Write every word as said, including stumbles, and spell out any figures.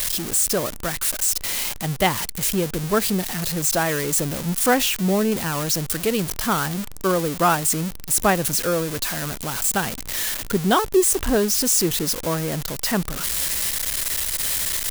he was still at breakfast, and that, if he had been working at his diaries in the fresh morning hours and forgetting the time, early rising, in spite of his early retirement last night, could not be supposed to suit his Oriental temper.